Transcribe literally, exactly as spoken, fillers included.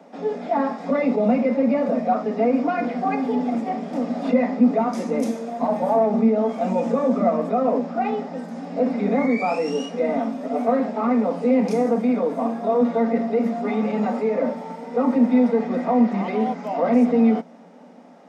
Great, we'll make it together. Got the date? March fourteenth and fifteenth. Check, you got the date. I'll borrow wheels and we'll go, girl, go. Crazy. Let's give everybody the scam. For the first time, you'll see and hear the Beatles on closed-circuit big screen in the theater. Don't confuse this with home T V or anything you...